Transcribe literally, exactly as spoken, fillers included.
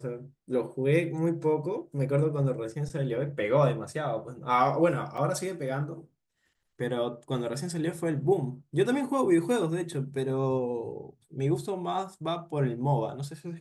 sea, lo jugué muy poco. Me acuerdo cuando recién salió y pegó demasiado. Pues. Ah, bueno, ahora sigue pegando, pero cuando recién salió fue el boom. Yo también juego videojuegos, de hecho, pero mi gusto más va por el MOBA. No sé si has